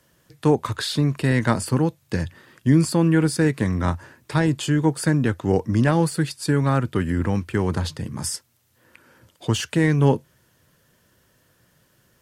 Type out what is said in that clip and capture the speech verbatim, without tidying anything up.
と革新系が揃ってユン・ソンニョル政権が対中国戦略を見直す必要があるという論評を出しています。保守系の